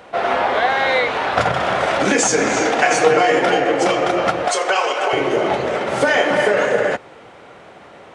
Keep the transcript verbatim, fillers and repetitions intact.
Listen as the band opens up to Malaquia. Fanfare.